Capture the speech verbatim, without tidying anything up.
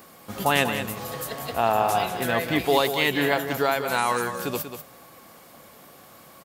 planning. Uh, you know, people like Andrew have to drive an hour to the